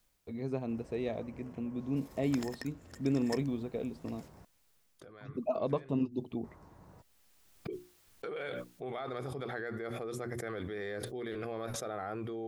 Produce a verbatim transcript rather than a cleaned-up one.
أجهزة هندسية عادي جدا بدون أي وسيط بين المريض والذكاء الاصطناعي. تمام. هتبقى أدق من فين؟ الدكتور. تمام. وبعد ما تاخد الحاجات دي حضرتك هتعمل بيه إيه؟ هتقول ان هو مثلا عنده